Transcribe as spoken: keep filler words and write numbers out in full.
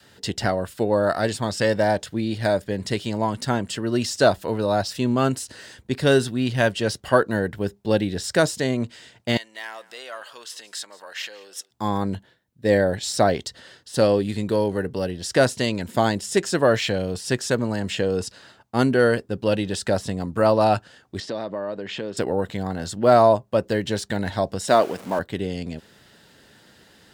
to Tower four. I just want to say that we have been taking a long time to release stuff over the last few months because we have just partnered with Bloody Disgusting, and now they are hosting some of our shows on their site. So you can go over to Bloody Disgusting and find six of our shows, six Seven Lamb shows, under the Bloody Disgusting umbrella. We still have our other shows that we're working on as well, but they're just going to help us out with marketing and